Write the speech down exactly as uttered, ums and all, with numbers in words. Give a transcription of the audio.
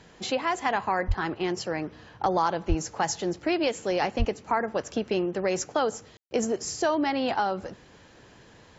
She has had a hard time answering a lot of these questions previously. I think it's part of what's keeping the race close is that so many of